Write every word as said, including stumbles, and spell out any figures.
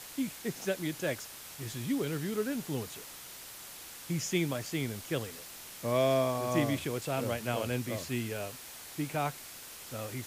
He sent me a text. He says, you interviewed an influencer. He's seen my scene and killing it. Uh, the T V show, it's on uh, right now uh, on N B C uh, Peacock. So he's